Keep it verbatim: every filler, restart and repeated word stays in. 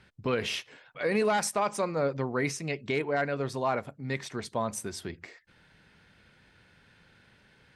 Busch. Any last thoughts on the, the racing at Gateway? I know there's a lot of mixed response this week.